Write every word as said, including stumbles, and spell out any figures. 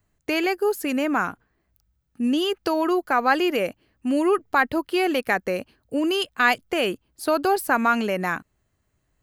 Telugu cinema ''ᱱᱤ ᱛᱳᱲᱩ ᱠᱟᱵᱷᱟᱞᱤ'' ᱨᱮ ᱢᱩᱲᱩᱫ ᱯᱟᱴᱷᱚᱠᱤᱭᱟᱹ ᱞᱮᱠᱟᱛᱮ ᱩᱱᱤ ᱟᱡᱛᱮᱭ ᱥᱚᱫᱚᱨ ᱥᱟᱢᱟᱝ ᱞᱮᱱᱟ ᱾